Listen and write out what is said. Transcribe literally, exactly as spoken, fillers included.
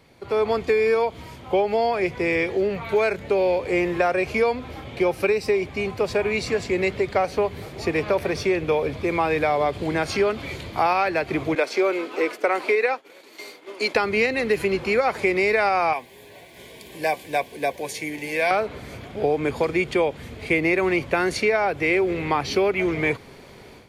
De Montevideo como este, un puerto en la región que ofrece distintos servicios y en este caso se le está ofreciendo el tema de la vacunación a la tripulación extranjera y también en definitiva genera la, la, la posibilidad, o mejor dicho, genera una instancia de un mayor y un mejor